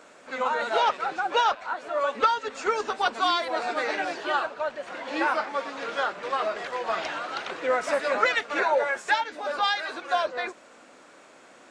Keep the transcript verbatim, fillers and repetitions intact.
Look, look! Know the truth of what Zionism is. Ridicule! That is what Zionism does. They